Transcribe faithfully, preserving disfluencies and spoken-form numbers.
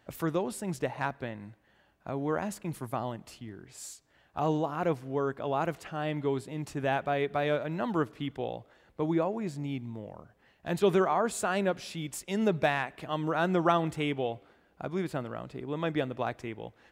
For those things to happen, uh, we're asking for volunteers. A lot of work, a lot of time goes into that by, by a, a number of people, but we always need more. And so there are sign-up sheets in the back um, on the round table. I believe it's on the round table. It might be on the black table.